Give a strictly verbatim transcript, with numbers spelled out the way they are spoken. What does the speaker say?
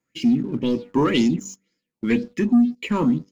about brains that didn't come